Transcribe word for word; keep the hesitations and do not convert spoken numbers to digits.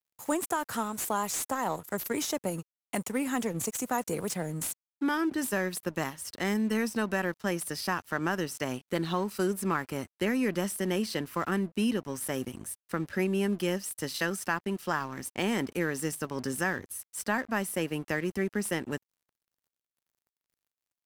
Quince.com slash style for free shipping and three sixty-five day returns. Mom deserves the best, and there's no better place to shop for Mother's Day than Whole Foods Market. They're your destination for unbeatable savings, from premium gifts to show-stopping flowers and irresistible desserts. Start by saving thirty-three percent with